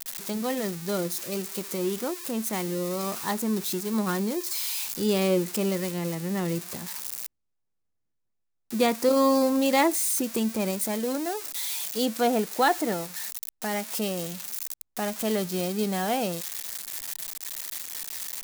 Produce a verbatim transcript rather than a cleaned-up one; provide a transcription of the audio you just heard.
Tengo los dos, el que te digo que salió hace muchísimos años y el que le regalaron ahorita. Ya tú miras si te interesa el uno y pues el cuatro para que para que lo lleves de una vez.